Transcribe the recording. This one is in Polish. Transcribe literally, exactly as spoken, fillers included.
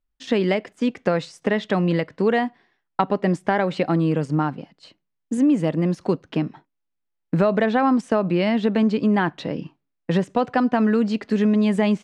W pierwszej lekcji ktoś streszczał mi lekturę, a potem starał się o niej rozmawiać. Z mizernym skutkiem. Wyobrażałam sobie, że będzie inaczej, że spotkam tam ludzi, którzy mnie zainspirują.